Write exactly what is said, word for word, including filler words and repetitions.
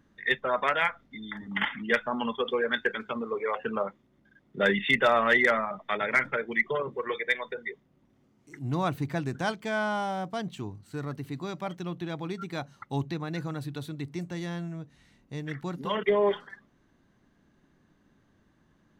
esta para y, y ya estamos nosotros obviamente pensando en lo que va a ser la, la visita ahí a, a la granja de Curicó, por lo que tengo entendido. No al fiscal de Talca, Pancho, ¿se ratificó de parte de la autoridad política o usted maneja una situación distinta ya en, en el puerto? No, yo